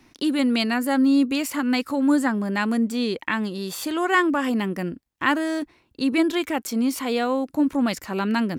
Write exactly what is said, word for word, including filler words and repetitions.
Event मेनेजारनि बे सान्नायखौ मोजां मोनामोन दि आं एसेल' रां बाहायनांगोन आरो इभेन्ट रैखाथिनि सायाव कमप्रमाइस खालामनांगोन।